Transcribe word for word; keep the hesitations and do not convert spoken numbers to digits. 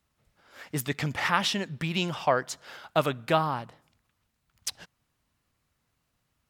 is the compassionate beating heart of a God